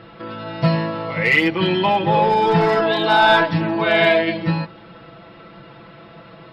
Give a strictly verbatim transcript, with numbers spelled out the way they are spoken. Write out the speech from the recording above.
May the Lord light your way.